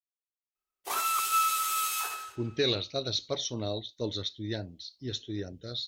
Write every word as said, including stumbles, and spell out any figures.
Conté les dades personals dels estudiants i estudiantes.